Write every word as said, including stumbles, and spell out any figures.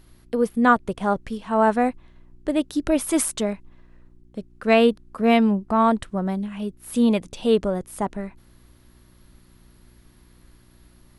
It was not the Kelpie, however, but the keeper's sister, the great, grim, gaunt woman I had seen at the table at supper.